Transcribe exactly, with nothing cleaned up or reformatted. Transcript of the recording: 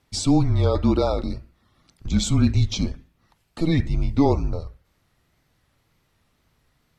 Bisogna adorare. Gesù le dice: credimi, donna.